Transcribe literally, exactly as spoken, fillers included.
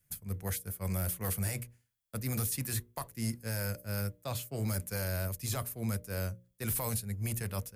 van de borsten van uh, Floor van Heek. Dat iemand dat ziet, dus ik pak die uh, uh, tas vol met, uh, of die zak vol met uh, telefoons en ik mieter dat